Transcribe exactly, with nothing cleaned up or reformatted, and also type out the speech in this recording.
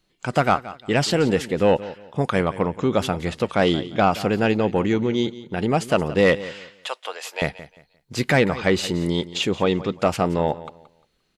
方がいらっしゃるんですけど、今回はこのクーガさんゲスト会がそれなりのボリュームになりましたので、ちょっとですね、次回の配信にシューホインプッターさんの